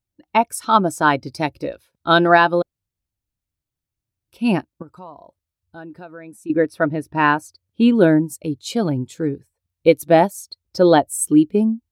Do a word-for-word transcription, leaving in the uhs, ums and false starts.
Ex-homicide detective, unraveling... Can't recall. Uncovering secrets from his past, he learns a chilling truth. It's best to let sleeping